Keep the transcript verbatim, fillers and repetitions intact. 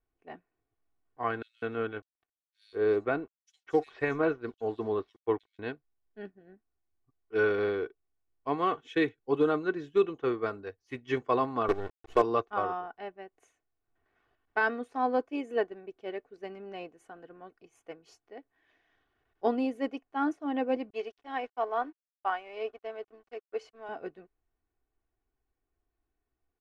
Aynen öyle. Eee, ben çok sevmezdim oldum olası korku filmi. Hı hı. Eee, ama şey, o dönemler izliyordum tabii ben de. Siccin falan vardı, Musallat vardı. A! Evet. Ben Musallat'ı izledim bir kere, kuzenimleydi sanırım, o istemişti. Onu izledikten sonra böyle bir iki ay falan banyoya gidemedim tek başıma, ödüm